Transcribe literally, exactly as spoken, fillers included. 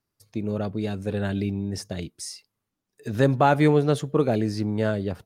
την ώρα που η αδρεναλίνη είναι στα ύψη. Δεν πάβει όμως να σου προκαλεί ζημιά γι' αυτό.